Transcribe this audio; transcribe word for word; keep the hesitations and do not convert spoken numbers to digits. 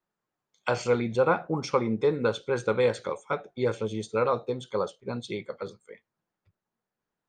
Es realitzarà un sol intent després d'haver escalfat i es registrarà el temps que l'aspirant sigui capaç de fer.